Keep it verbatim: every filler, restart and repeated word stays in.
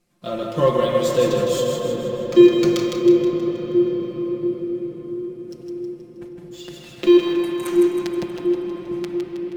And program your status.